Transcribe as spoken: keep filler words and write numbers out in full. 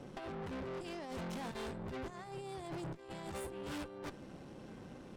Here I come, I get everything I see.